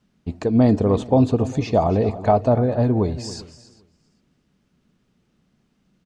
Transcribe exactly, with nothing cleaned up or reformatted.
mentre lo sponsor ufficiale è Qatar Airways.